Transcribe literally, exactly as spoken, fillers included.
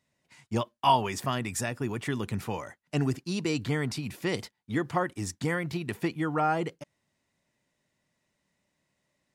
You'll always find exactly what you're looking for. And with eBay Guaranteed Fit, your part is guaranteed to fit your ride